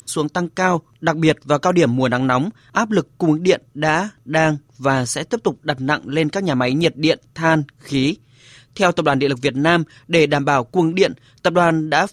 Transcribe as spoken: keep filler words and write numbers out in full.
xuống tăng cao, đặc biệt vào cao điểm mùa nắng nóng, áp lực cung ứng điện đã, đang và sẽ tiếp tục đặt nặng lên các nhà máy nhiệt điện, than, khí. Theo Tập đoàn Điện lực Việt Nam, để đảm bảo cung ứng điện, tập đoàn đã